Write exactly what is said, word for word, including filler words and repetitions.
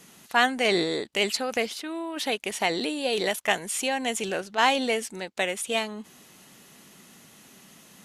fan del, del show de Xuxa y que salía y las canciones y los bailes me parecían